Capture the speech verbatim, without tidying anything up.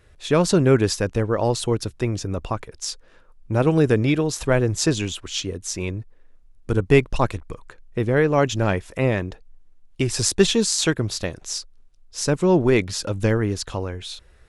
She also noticed that there were all sorts of things in the pockets. Not only the needles, thread, and scissors which she had seen, but a big pocketbook, a very large knife, and a suspicious circumstance, several wigs of various colors.